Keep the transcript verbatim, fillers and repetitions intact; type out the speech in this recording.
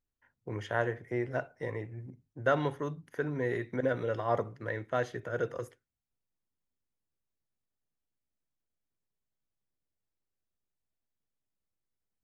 ومش عارف ايه، لا يعني ده المفروض فيلم يتمنع من العرض، ما ينفعش يتعرض اصلا.